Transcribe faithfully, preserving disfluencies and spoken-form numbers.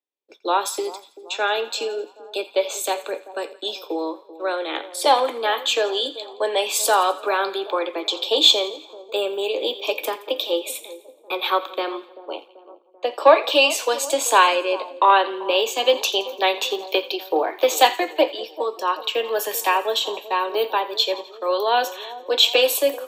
lawsuit trying to get this separate but equal thrown out. So naturally, when they saw Brown v. Board of Education, they immediately picked up the case and helped them win. The court case was decided on May seventeenth, nineteen fifty-four. The separate but equal doctrine was established and founded by the Jim Crow laws, which basically